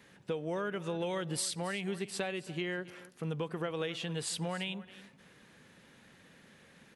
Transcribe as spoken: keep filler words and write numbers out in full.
The word of the Lord this morning. Who's excited to hear from the book of Revelation this morning?